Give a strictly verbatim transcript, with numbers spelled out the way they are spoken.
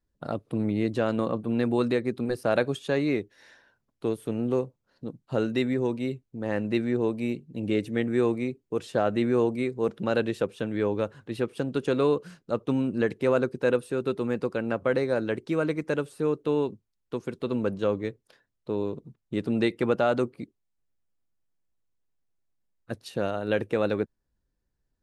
अब तुम ये जानो, अब तुमने बोल दिया कि तुम्हें सारा कुछ चाहिए, तो सुन लो। हल्दी भी होगी, मेहंदी भी होगी, एंगेजमेंट भी होगी, और शादी भी होगी, और तुम्हारा रिसेप्शन भी होगा। रिसेप्शन तो चलो, अब तुम लड़के वालों की तरफ से हो तो तुम्हें तो करना पड़ेगा, लड़की वाले की तरफ से हो तो तो फिर तो तुम बच जाओगे। तो ये तुम देख के बता दो कि अच्छा, लड़के वालों के।